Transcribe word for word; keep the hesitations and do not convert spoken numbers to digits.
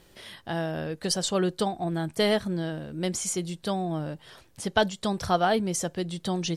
Euh, que ça soit le temps en interne, euh, même si c'est du temps, euh, c'est pas du temps de travail, mais ça peut être du temps de